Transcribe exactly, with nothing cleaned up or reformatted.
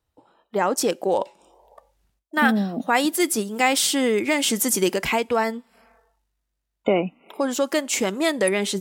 了解过。那怀疑自己应该是认识自己的一个开端，对，或者说更全面的认识